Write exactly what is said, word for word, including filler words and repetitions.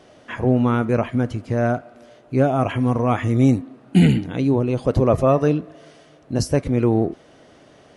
محروما برحمتك يا أرحم الراحمين. أيها الإخوة الأفاضل، نستكمل